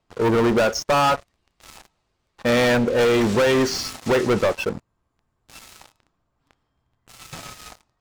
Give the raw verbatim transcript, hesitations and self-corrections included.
We're going to leave that stock, and a raise weight reduction.